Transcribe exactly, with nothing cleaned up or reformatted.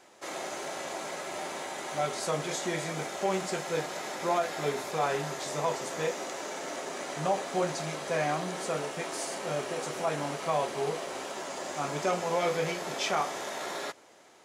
Notice I'm just using the point of the bright blue flame, which is the hottest bit, not pointing it down so that it picks uh, bits of flame on the cardboard, and we don't want to overheat the chuck.